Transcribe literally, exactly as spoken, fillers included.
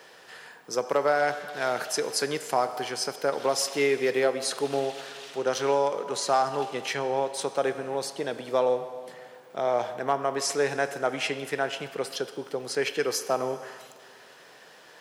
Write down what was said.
Za prvé chci ocenit fakt, že se v té oblasti vědy a výzkumu podařilo dosáhnout něčeho, co tady v minulosti nebývalo. Nemám na mysli hned navýšení finančních prostředků, k tomu se ještě dostanu,